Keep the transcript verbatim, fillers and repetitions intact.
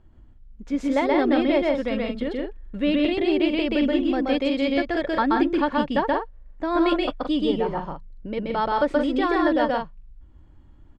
जिसलै नमें रैस्टोरैंट च वेटरें मेरे टेबल गी मते चिरे तक्कर अनदिक्खा कीता तां में अक्की गेदा हा। में बापस निं जान लगा।